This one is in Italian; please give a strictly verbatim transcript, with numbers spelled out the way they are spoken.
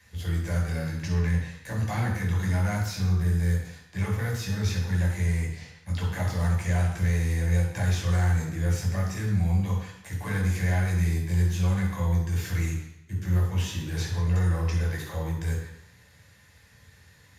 Autorità della regione Campania. Credo che la ratio del, dell'operazione sia quella che ha toccato anche altre realtà isolane in diverse parti del mondo, che è quella di creare dei, delle zone Covid free il prima possibile, secondo la logica del Covid